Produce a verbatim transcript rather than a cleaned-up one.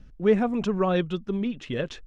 We haven't arrived at the meet yet.